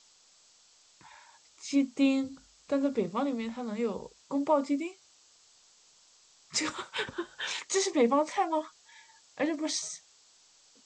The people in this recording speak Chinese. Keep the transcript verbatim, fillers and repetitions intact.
鸡丁，但在北方里面它能有宫保鸡丁，这这是北方菜吗？而且不是